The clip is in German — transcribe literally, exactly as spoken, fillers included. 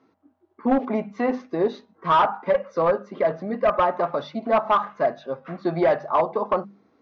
Publizistisch tat Petzold sich als Mitarbeiter verschiedener Fachzeitschriften sowie als Autor von